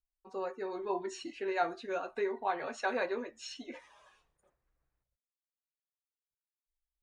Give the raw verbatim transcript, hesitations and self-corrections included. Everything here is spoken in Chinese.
作就若无其事的样子去跟他对话，然后想想就很气。